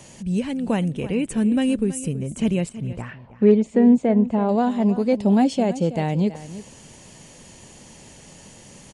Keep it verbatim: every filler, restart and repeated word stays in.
미한 관계를 전망해 볼 수 있는 자리였습니다. 윌슨 센터와 한국의 동아시아 재단이